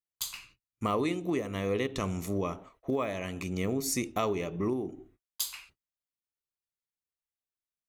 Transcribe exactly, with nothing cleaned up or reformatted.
Mawingu yanayoleta mvua huwa ya rangi nyeusi au ya bluu?